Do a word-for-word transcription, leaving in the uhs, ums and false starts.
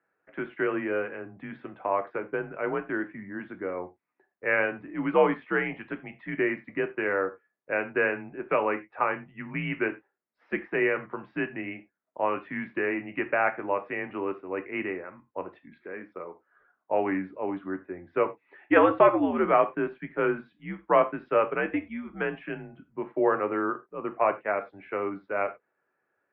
to Australia and do some talks. I've been, I went there a few years ago, and it was always strange. It took me two days to get there, and then it felt like time. You leave at six a.m. from Sydney on a Tuesday, and you get back in Los Angeles at like eight a.m. on a Tuesday. So always, always weird things. So yeah, let's talk a little bit about this, because you've brought this up, and I think you've mentioned before in other other podcasts and shows that